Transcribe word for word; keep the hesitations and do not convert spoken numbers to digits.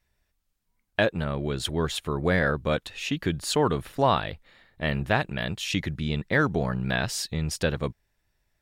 Etna was worse for wear, but she could sort of fly, and that meant she could be an airborne mess instead of a